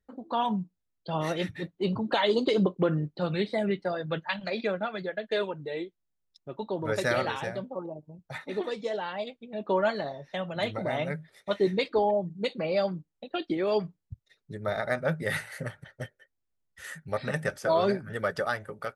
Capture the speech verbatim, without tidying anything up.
của con. Trời ơi, em em cũng cay lắm, cho em bực mình, trời nghĩ sao đi trời, mình ăn nãy giờ nó, bây giờ nó kêu mình vậy. Rồi cuối cùng mình Rồi phải trả sao rồi lại sao? trong thôi là em cũng phải trả lại. Cô nói là sao mà lấy Nhưng mà của ăn bạn, ớt, có tìm biết cô không, biết mẹ không, thấy khó chịu không. nhưng mà ăn, ăn ớt vậy. Mất nét thật sự á. Rồi Nhưng mà chỗ anh cũng có